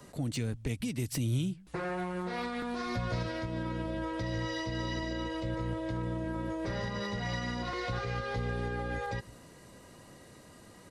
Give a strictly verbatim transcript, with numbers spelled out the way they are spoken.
공저 백기的真。